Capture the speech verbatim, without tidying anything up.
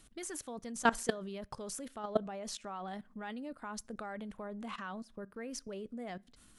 Missus Fulton saw Sylvia, closely followed by Estralla, running across the garden toward the house where Grace Waite lived.